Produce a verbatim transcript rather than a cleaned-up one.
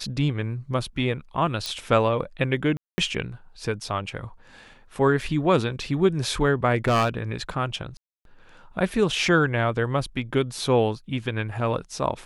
demon must be an honest fellow and a good Christian," said Sancho, "for if he wasn't, he wouldn't swear by God and his conscience. I feel sure now there must be good souls even in hell itself."